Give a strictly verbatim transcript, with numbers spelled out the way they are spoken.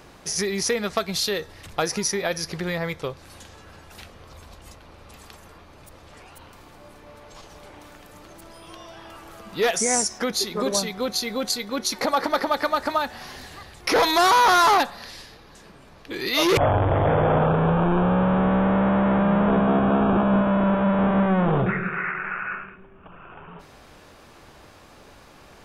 He's saying the fucking shit. I just keep saying, I just keep feeling Jaimito. Yes! Yes! Gucci, Gucci, Gucci, Gucci, Gucci. Come on, come on, come on, come on, come on! Come on! Yeah.